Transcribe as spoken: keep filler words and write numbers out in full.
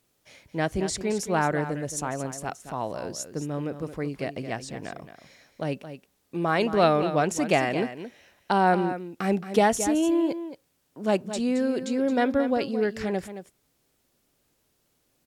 Nothing screams louder than the silence that follows the moment before you get a yes or no. Like, mind blown once again. Um, I'm guessing, like, do you do you remember what you were kind of